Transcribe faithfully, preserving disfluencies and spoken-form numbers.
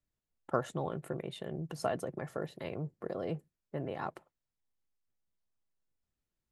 personal information besides like my first name, really, in the app.